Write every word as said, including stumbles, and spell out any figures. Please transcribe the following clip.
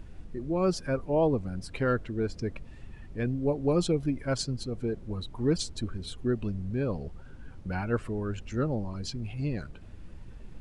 It was, at all events, characteristic, and what was of the essence of it was grist to his scribbling mill, matter for his journalizing hand.